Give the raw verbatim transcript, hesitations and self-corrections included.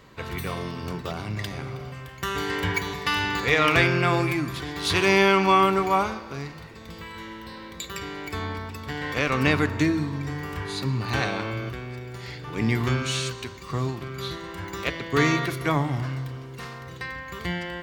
If you don't know by now, well, ain't no use sit and wonder why, baby. That'll never do somehow. When your rooster crows at the break of dawn,